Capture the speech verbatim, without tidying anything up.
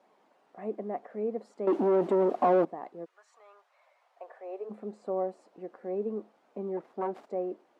right? In that creative state, you are doing all of that. You're listening and creating from source. You're creating in your flow state